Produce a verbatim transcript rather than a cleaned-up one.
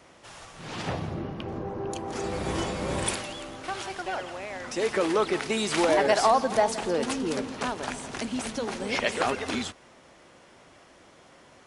Come take a look. Take a look at these wares. I've got all the best goods here. Palace, and he still lives. Check out these.